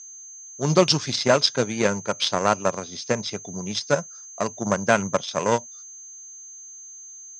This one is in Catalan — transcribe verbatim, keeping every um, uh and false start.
Un dels oficials que havia encapçalat la resistència comunista, el comandant Barceló,